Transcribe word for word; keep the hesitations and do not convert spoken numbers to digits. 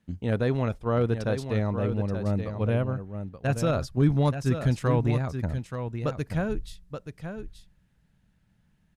You know, they want to throw the you know, touchdown, they want to run the whatever. Run, but That's whatever. us. We want That's to us. control we the want outcome. To control the but outcome. the coach, but the coach.